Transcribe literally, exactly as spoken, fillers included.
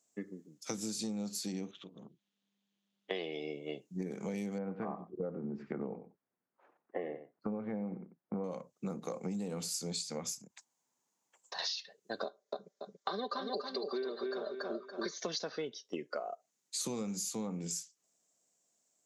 殺人の追憶とか、えーまあ、有名なタイトルがあるんですけど、えー、その辺はなんかみんなにおすすめしてますね。確かになんかあの監督となんか鬱とした雰囲気っていうか、そうなんですそうなんです。